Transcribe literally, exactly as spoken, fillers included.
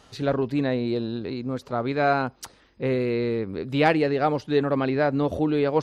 Si la rutina y, el, y nuestra vida eh, diaria, digamos, de normalidad, no julio y agosto,